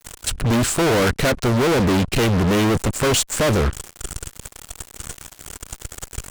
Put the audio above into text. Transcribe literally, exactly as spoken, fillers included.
before Captain Willoughby came to me with the first feather.